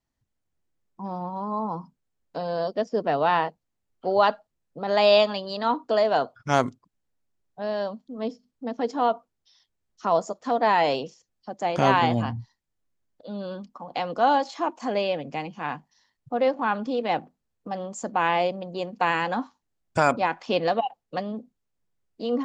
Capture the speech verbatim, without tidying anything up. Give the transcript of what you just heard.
อ๋อเออก็คือแบบว่ากลัวแมลงอะไรอย่างนี้เนาะก็เลยแบบครับเออไม่ไม่ค่อยชอบเขาสักเท่าไหร่เข้าใจได้ครับผมค่ะอืมของแอมก็ชอบทะเลเหมือนกันค่ะเพราะด้วยความที่แบบมันสบายมันเย็นตาเนาะอยากครับเห็นแล้วแบบมันยิ่ง